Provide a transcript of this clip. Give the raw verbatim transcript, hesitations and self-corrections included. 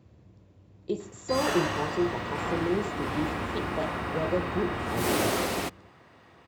It's so important for customers to give feedback, whether good or bad.